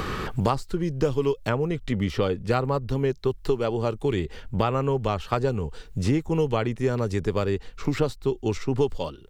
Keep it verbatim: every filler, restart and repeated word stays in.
বাস্তুবিদ্যা হলো এমন একটি বিষয় যার মাধ্যমে তথ্য ব্যবহার করে বানানো বা সাজানো যে কোনো বাড়িতে আনা যেতে পারে সুস্বাস্থ্য ও শুভ ফল।